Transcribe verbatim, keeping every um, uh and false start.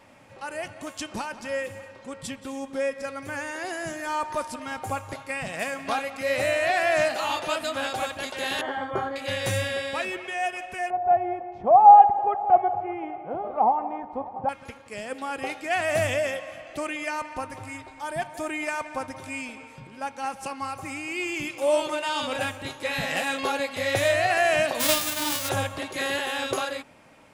अरे कुछ भाजे कुछ डूबे जल में आपस में पटके मर गए, आपस में पटके मर गए। भाई मेरे तेरे दई छोड़ कुटम की रोहनी सुट के मर गए। तुरिया पद की अरे तुरिया पद की लगा समाधि ओम नाम रट के मर गए, ओम नाम रट के मर